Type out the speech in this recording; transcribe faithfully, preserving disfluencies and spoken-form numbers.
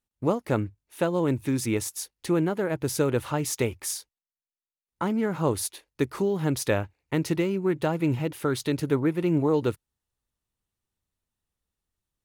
Welcome, fellow enthusiasts, to another episode of High Stakes. I'm your host, the Cool Hemsta, and today we're diving headfirst into the riveting world of